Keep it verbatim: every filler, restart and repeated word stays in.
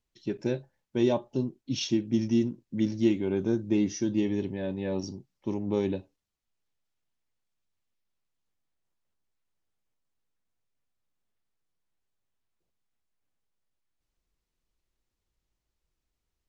şirkete ve yaptığın işi bildiğin bilgiye göre de değişiyor diyebilirim yani yazım. Durum böyle.